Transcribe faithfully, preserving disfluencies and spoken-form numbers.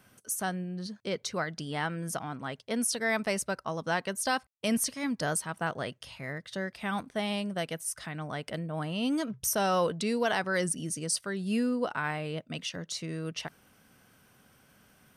send it to our D Ms on like Instagram, Facebook, all of that good stuff. Instagram does have that like character count thing that gets kind of like annoying. So do whatever is easiest for you. I make sure to check